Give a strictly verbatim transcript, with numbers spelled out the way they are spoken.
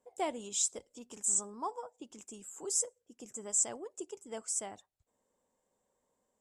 Taryect, tikkelt zelmeḍ, tikkelt yeffus, tikkelt d asawen, tikkelt d akessar.